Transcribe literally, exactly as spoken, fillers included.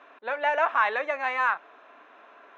แล้วแล้วแล้วหายแล้วยังไงอ่ะ